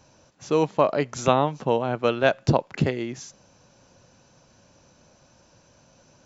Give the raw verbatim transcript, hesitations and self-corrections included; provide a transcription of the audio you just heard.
So for example, I have a laptop case